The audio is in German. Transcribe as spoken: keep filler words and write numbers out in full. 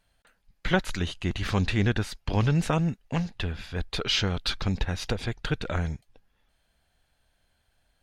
Plötzlich geht die Fontäne des Brunnens an und der Wet-Shirt-Contest-Effekt tritt ein.